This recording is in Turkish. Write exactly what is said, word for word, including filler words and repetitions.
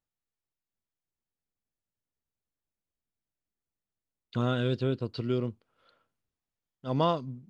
Ha, evet evet hatırlıyorum. Ama